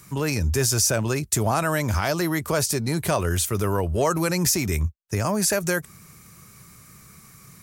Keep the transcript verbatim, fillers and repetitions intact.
and disassembly to honoring highly requested new colors for their award-winning seating, they always have their